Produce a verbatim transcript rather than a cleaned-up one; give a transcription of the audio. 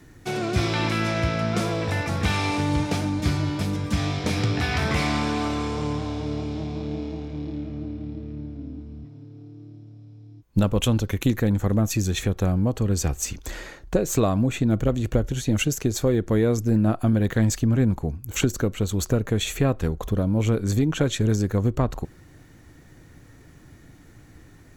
Na początek kilka informacji ze świata motoryzacji. Tesla musi naprawić praktycznie wszystkie swoje pojazdy na amerykańskim rynku. Wszystko przez usterkę świateł, która może zwiększać ryzyko wypadku.